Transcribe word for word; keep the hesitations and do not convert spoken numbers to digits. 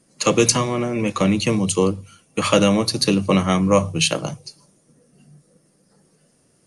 تا بتوانند مکانیک موتور یا خدمات تلفن همراه بشوند.